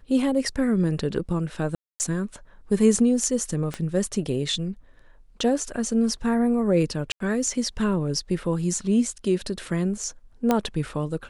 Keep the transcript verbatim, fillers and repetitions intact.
He had experimented upon Father Seth with his new system of investigation, just as an aspiring orator tries his powers before his least gifted friends, not before the